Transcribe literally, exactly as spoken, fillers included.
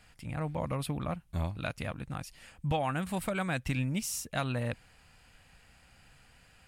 och badar och solar. Ja. Lät jävligt nice. Barnen får följa med till Nice eller